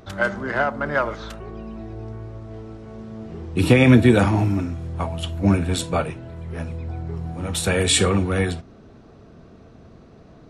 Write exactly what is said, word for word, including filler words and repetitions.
As we have many others. He came into the home and I was appointed his buddy. And went upstairs, showed him where his